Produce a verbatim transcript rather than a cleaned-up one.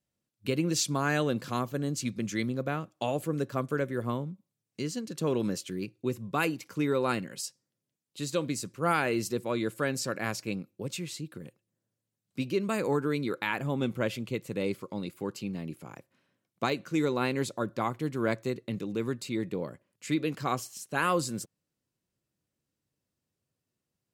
Getting the smile and confidence you've been dreaming about, all from the comfort of your home, isn't a total mystery with Byte clear aligners. Just don't be surprised if all your friends start asking, what's your secret? Begin by ordering your at-home impression kit today for only fourteen ninety-five dollars. Byte clear aligners are doctor-directed and delivered to your door. Treatment costs thousands.